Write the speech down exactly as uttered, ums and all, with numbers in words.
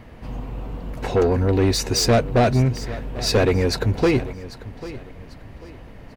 Pull and release the Set button. Setting is complete.